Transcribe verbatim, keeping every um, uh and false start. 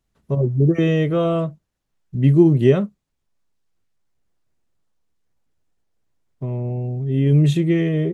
어, 노래가 미국이야? 어, 이 음식의